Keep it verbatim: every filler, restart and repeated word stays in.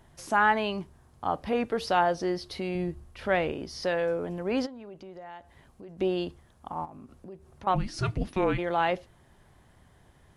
assigning uh, paper sizes to trays. So, and the reason you would do that would be, um, would probably simplify your life.